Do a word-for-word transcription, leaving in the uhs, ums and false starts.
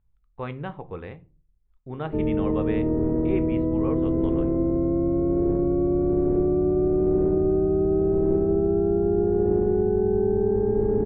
কন্যাসকলে ঊনাশী দিনৰ বাবে এই বীজবোৰৰ যত্ন লয়।